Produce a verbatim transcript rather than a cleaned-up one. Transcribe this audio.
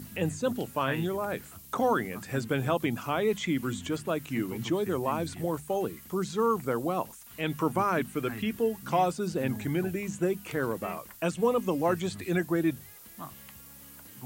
and simplifying your life. Corient has been helping high achievers just like you enjoy their lives more fully, preserve their wealth, and provide for the people, causes, and communities they care about. As one of the largest integrated